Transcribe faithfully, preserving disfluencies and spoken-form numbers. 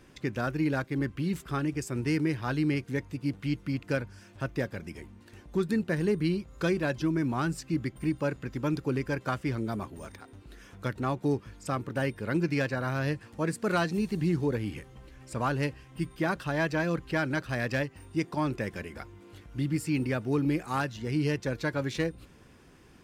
के दादरी इलाके में बीफ खाने के संदेह में हाल ही में एक व्यक्ति की पीट पीट कर हत्या कर दी गई। कुछ दिन पहले भी कई राज्यों में मांस की बिक्री पर प्रतिबंध को लेकर काफी हंगामा हुआ था। घटनाओं को सांप्रदायिक रंग दिया जा रहा है और इस पर राजनीति भी हो रही है। सवाल है कि क्या खाया जाए और क्या न खाया जाए, ये कौन तय करेगा? बीबीसी इंडिया बोल में आज यही है चर्चा का विषय।